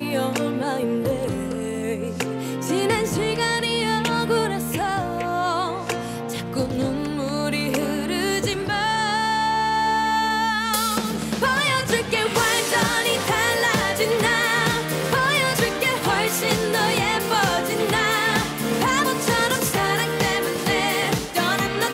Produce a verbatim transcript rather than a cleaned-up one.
얼마인데 지난 시간이 억울해서 자꾸 눈물이 흐르지만 보여줄게 완전히 달라진 나 보여줄게 훨씬 더 예뻐진 나 바보처럼 사랑 때문에